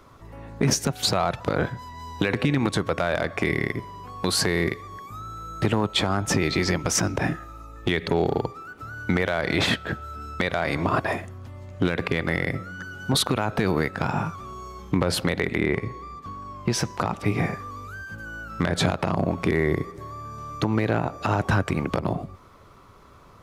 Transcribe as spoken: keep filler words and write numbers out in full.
इस तफसार पर लड़की ने मुझे बताया कि उसे दिलो चांद से ये चीज़ें पसंद हैं। ये तो मेरा इश्क मेरा ईमान है। लड़के ने मुस्कुराते हुए कहा, बस मेरे लिए ये सब काफ़ी है। मैं चाहता हूँ कि तुम मेरा आधा दीन बनो।